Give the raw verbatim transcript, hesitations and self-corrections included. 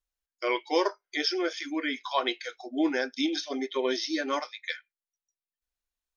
El corb és una figura icònica comuna dins la mitologia nòrdica.